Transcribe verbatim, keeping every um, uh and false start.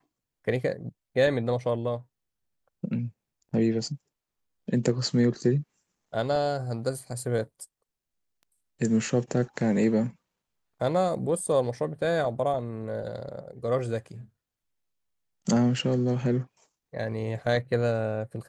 ميكانيكا جامد ده ما شاء الله. مم. حبيبي بس. انت قسم ايه قلت لي؟ انا هندسة حاسبات. المشروع بتاعك كان ايه بقى؟ انا بص، هو المشروع بتاعي عبارة عن آه، جراج ذكي. اه، ما شاء الله، حلو. يعني حاجة كده في